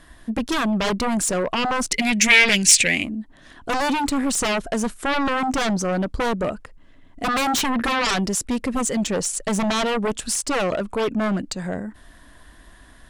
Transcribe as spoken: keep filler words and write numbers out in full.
began by doing so almost in a drailing strain, alluding to herself as a forlorn damsel in a play-book, and then she would go on to speak of his interests as a matter which was still of great moment to her.